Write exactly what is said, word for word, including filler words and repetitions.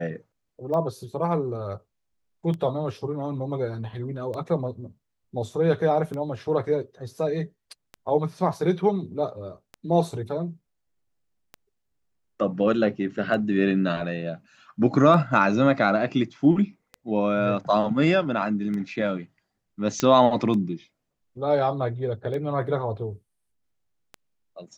ايوه. لا بس بصراحه الفول والطعميه مشهورين قوي ان هم يعني حلوين قوي، اكله م- مصريه كده، عارف ان هو مشهوره كده تحسها ايه، اول ما تسمع سيرتهم لا مصري فاهم. طب بقول لك ايه، في حد بيرن عليا، بكره هعزمك على اكله فول وطعميه من عند المنشاوي، بس هو ما تردش. لا يا عم هجيلك، كلمني انا هجيلك على طول.